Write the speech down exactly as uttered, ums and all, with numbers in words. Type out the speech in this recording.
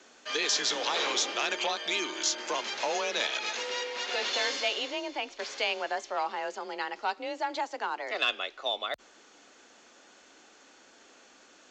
This is Ohio's nine o'clock News from O N N. Good Thursday evening, and thanks for staying with us for Ohio's only nine o'clock News. I'm Jessica Goddard. And I'm Mike Colmeyer.